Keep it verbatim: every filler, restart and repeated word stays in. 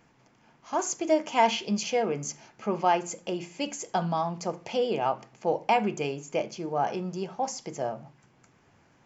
Hospital cash insurance provides a fixed amount of payout for every days that you are in the hospital